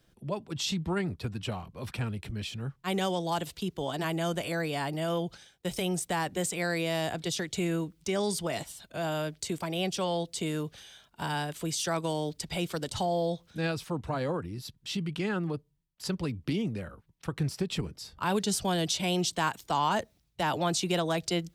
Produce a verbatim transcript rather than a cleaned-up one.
What would she bring to the job of county commissioner? I know a lot of people, and I know the area. I know the things that this area of District two deals with, uh, to financial, to uh, if we struggle to pay for the toll. As for priorities, she began with simply being there for constituents. I would just want to change that thought that once you get elected